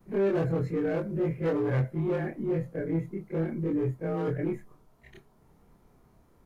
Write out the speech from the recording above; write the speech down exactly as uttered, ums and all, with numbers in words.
de la Sociedad de Geografía y Estadística del Estado de Jalisco.